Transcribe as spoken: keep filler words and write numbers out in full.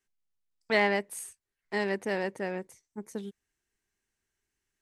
Evet. Evet, evet, evet. Hatırlıyorum.